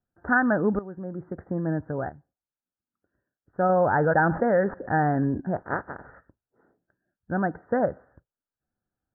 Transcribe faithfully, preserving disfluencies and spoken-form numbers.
time my Uber was maybe sixteen minutes away. So I go downstairs and I ask. And I'm like, sis,